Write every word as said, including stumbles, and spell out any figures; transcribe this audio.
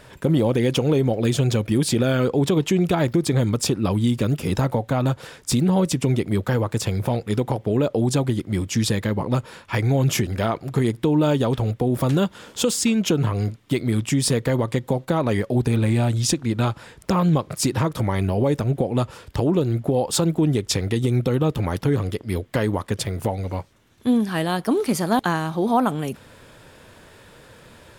咁而我哋嘅總理莫里遜就表示咧，澳洲嘅專家亦都正係密切留意緊其他國家啦展開接種疫苗計劃嘅情況，嚟到確保咧澳洲嘅疫苗注射計劃咧係安全噶。佢亦都咧有同部分咧率先進行疫苗注射計劃嘅國家，例如奧地利啊、以色列啊、丹麥、捷克同埋挪威等國啦，討論過新冠疫情嘅應對啦，同埋推行疫苗計劃嘅情況噶噃。嗯，係啦，咁其實咧誒，好可能嚟。